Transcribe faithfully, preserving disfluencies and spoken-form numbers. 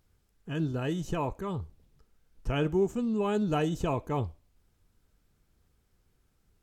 En lei kjaka. Terboven var en lei kjaka.